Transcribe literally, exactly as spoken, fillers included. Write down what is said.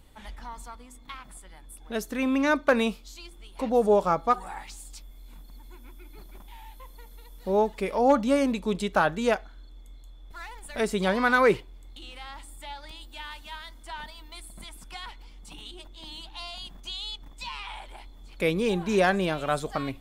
That caused all these accidents. Live streaming apa nih? Kok bawa-bawa kapak? Oke, oh dia yang dikunci tadi ya. Eh sinyalnya mana weh? Kayaknya India nih yang kerasukan nih.